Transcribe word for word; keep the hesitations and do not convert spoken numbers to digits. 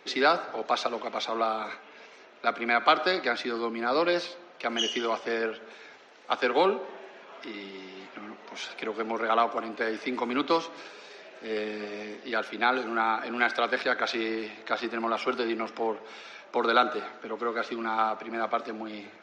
O pasa lo que ha pasado la, la primera parte, que han sido dominadores, que han merecido hacer, hacer gol y bueno, pues creo que hemos regalado cuarenta y cinco minutos eh, y al final en una, en una estrategia casi, casi tenemos la suerte de irnos por, por delante, pero creo que ha sido una primera parte muy,